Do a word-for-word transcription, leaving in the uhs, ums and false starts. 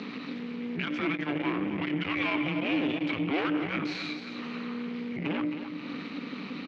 It's in your word we do not hold to darkness.